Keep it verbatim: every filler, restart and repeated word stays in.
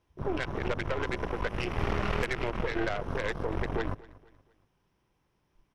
Lamentablemente pues aquí tenemos la consecuencia.